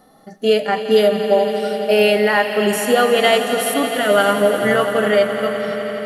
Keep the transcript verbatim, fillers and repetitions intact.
a tiempo, eh, la policía hubiera hecho su trabajo, lo correcto,